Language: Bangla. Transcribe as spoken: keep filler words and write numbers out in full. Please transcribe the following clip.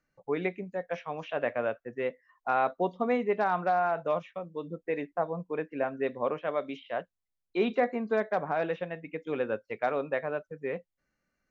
হইলে কিন্তু একটা সমস্যা দেখা যাচ্ছে যে আহ প্রথমেই যেটা আমরা দর্শক বন্ধুত্বের স্থাপন করেছিলাম যে ভরসা বা বিশ্বাস, এইটা কিন্তু একটা ভায়োলেশনের দিকে চলে যাচ্ছে। কারণ দেখা যাচ্ছে যে